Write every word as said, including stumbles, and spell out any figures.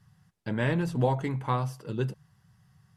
A man is walking past a lit